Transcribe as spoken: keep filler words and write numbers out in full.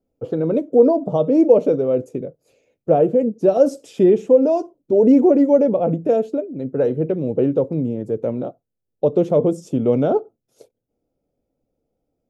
বসে না, মানে কোনোভাবেই বসাতে পারছি না। প্রাইভেট জাস্ট শেষ হলো, তড়ি ঘড়ি করে বাড়িতে আসলাম। মানে প্রাইভেটে মোবাইল তখন নিয়ে যেতাম না, অত সাহস ছিল না।